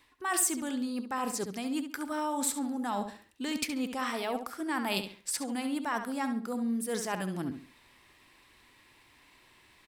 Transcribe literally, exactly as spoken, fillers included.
मार्सिबोलनि बार जोबनायनि गोबाव सम उनाव लैथोनि गाहायाव खोनानाय सौनायनि बागै आं गोमजोर जादोंमोन।